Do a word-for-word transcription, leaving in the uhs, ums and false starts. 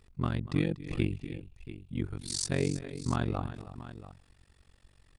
My dear P, you have saved my life.